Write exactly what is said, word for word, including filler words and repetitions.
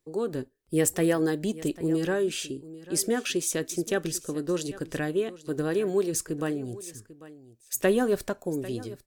года я стоял набитый, умирающий и смягшийся от сентябрьского дождика траве во дворе Муллевской больницы. Стоял я в таком виде.